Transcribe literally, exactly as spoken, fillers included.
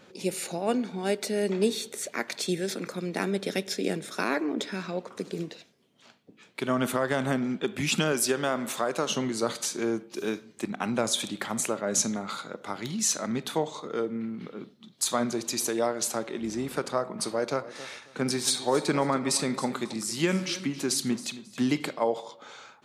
hier vorn heute nichts Aktives und kommen damit direkt zu Ihren Fragen. Und Herr Haug beginnt. Genau, eine Frage an Herrn Büchner. Sie haben ja am Freitag schon gesagt, äh, den Anlass für die Kanzlerreise nach Paris am Mittwoch, ähm, zweiundsechzigster Jahrestag Élysée-Vertrag und so weiter. Können Sie es heute noch mal ein bisschen konkretisieren? Spielt es mit Blick auch